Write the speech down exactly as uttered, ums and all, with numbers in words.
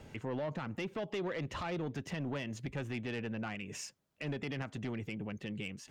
for a long time. They felt they were entitled to ten wins because they did it in the nineties, and that they didn't have to do anything to win ten games.